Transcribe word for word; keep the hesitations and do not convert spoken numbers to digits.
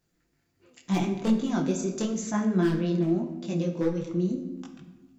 I am thinking of visiting San Marino. Can you go with me?